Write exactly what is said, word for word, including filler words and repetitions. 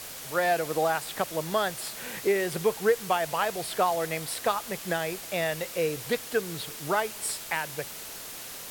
read over the last couple of months is a book written by a Bible scholar named Scot McKnight and a victims' rights advocate